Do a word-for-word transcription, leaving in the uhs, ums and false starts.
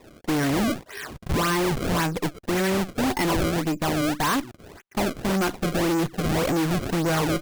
experience. I have experienced it, and I will be going back. Thanks so much for joining us today, and we wish you well with